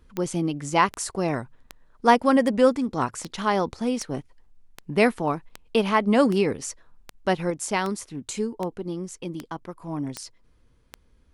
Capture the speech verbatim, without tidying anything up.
was an exact square, like one of the building blocks a child plays with. Therefore, it had no ears, but heard sounds through two openings in the upper corners.